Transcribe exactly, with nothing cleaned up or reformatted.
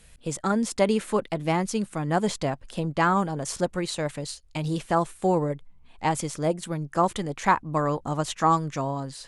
His unsteady foot advancing for another step came down on a slippery surface, and he fell forward as his legs were engulfed in the trap burrow of a strong jaws.